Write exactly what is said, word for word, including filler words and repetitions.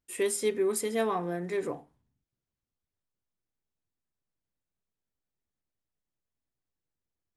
学习，比如写写网文这种。